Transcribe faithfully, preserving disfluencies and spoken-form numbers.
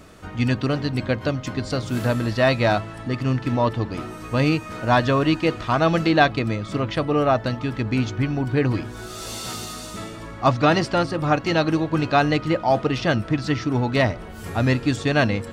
जिन्हें तुरंत निकटतम चिकित्सा सुविधा में ले जाया गया, लेकिन उनकी मौत हो गई। वहीं राजौरी के थाना मंडी इलाके में सुरक्षा बलों और आतंकियों के बीच भीड़ मुठभेड़ हुई। अफगानिस्तान से भारतीय नागरिकों को निकालने के लिए ऑपरेशन फिर से शुरू हो गया है। अमेरिकी सेना ने